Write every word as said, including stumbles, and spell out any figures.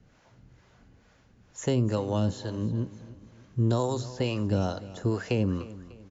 There was nothing to him.